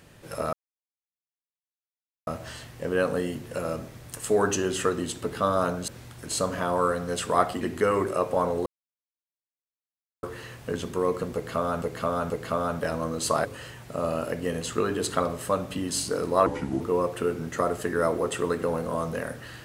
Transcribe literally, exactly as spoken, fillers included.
uh, evidently uh, forages for these pecans that somehow are in this rocky. The goat up on a ladder. There's a broken pecan, pecan, pecan down on the side. Uh, again, it's really just kind of a fun piece. A lot of people go up to it and try to figure out what's really going on there.